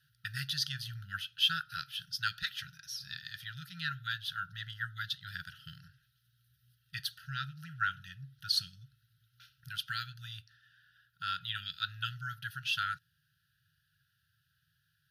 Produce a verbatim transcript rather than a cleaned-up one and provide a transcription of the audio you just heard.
And that just gives you more shot options. Now picture this. If you're looking at a wedge, or maybe your wedge that you have at home, it's probably rounded, the sole. There's probably, uh, you know, a number of different shots.